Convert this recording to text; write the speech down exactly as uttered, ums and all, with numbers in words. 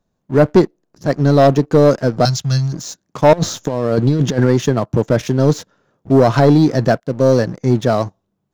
Rapid technological advancements calls for a new generation of professionals who are highly adaptable and agile.